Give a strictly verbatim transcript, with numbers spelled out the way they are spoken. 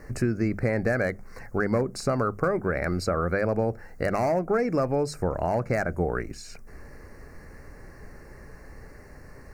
to the pandemic, remote summer programs are available in all grade levels for all categories.